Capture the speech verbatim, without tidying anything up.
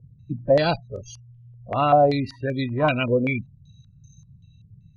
y pedazos. ¡Ay, sevillana bonita!